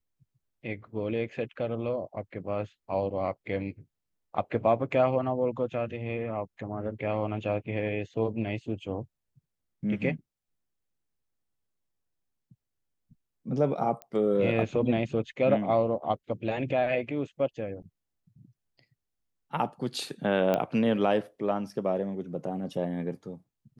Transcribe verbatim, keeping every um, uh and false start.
एक गोल एक सेट कर लो आपके पास। और आपके आपके पापा क्या होना बोल को चाहते हैं, आपके मदर क्या होना चाहती है, ये सब नहीं सोचो। हम्म ठीक है। हम्म। मतलब आप अ, ये सब अपने। नहीं सोच कर हम्म। और आपका प्लान क्या है कि उस पर चलो। आप कुछ अ, अपने लाइफ प्लान्स के बारे में कुछ बताना चाहें अगर तो।